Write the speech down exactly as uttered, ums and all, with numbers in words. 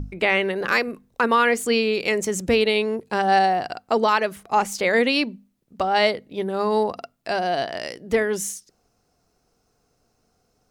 again, and I'm I'm honestly anticipating uh, a lot of austerity, but, you know, uh, there's